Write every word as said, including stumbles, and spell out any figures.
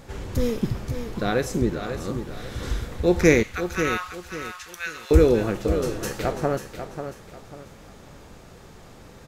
음. 잘했습니다. 잘했습니다. 오케이. 오케이. 오케이. 어려워할 줄 알았는데 딱 하나 딱 하나 딱 하나